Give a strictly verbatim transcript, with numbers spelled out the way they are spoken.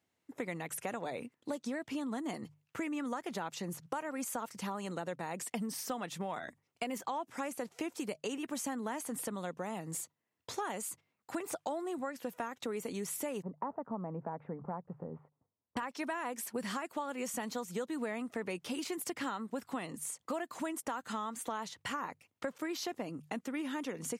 for your next getaway, like European linen, premium luggage options, buttery soft Italian leather bags, and so much more. And is all priced at fifty to eighty percent less than similar brands. Plus, Quince only works with factories that use safe and ethical manufacturing practices. Pack your bags with high-quality essentials you'll be wearing for vacations to come with Quince. Go to quince.com slash pack for free shipping and three sixty